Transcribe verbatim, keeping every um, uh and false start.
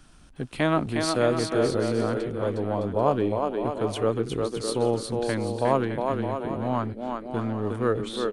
It cannot be said that they are united by the one body, because rather if the soul contain the body and yet be one, then the reverse.